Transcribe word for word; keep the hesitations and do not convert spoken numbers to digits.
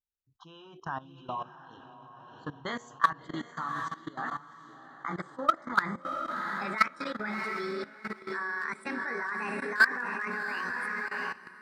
J times log A. So this actually comes here. And the fourth one is actually going to be uh, a simple law, that is log of one over x.